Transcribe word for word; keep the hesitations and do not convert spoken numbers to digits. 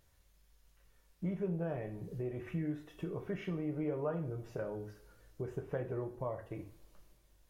Even then, they refused to officially realign themselves with the Federal Party.